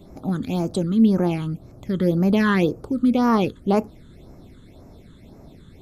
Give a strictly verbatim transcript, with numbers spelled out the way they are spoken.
อ่อนแอจนไม่มีแรงเธอเดินไม่ได้พูดไม่ได้และ